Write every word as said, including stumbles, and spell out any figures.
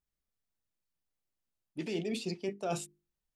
Bir de yeni bir şirkette aslında